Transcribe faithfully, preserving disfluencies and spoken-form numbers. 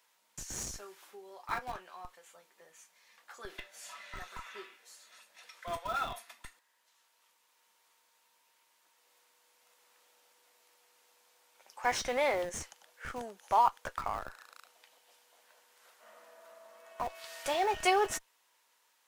So cool. I want an office like this. Clues. Never clues. Oh, wow. Question is, who bought the car? Oh, damn it, dudes!